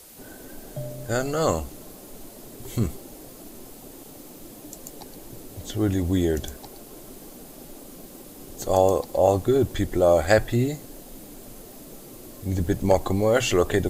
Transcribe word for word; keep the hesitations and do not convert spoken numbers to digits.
I don't know. Hmm. It's really weird. It's all all good. People are happy. Need a bit more commercial. Okay, the